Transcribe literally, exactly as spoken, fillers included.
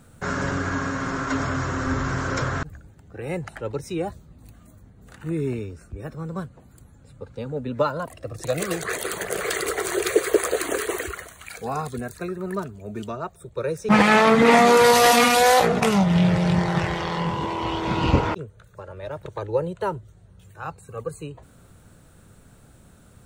Keren, sudah bersih ya. Wih, lihat teman-teman. Sepertinya mobil balap. Kita bersihkan dulu. Wah, benar sekali teman-teman. Mobil balap super racing. Warna merah perpaduan hitam. Mantap, sudah bersih.